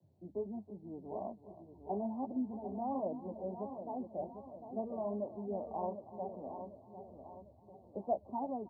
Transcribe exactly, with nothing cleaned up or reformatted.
business as usual, and they haven't even acknowledged that there's a crisis, let alone that we are all suffering. It's like kind of like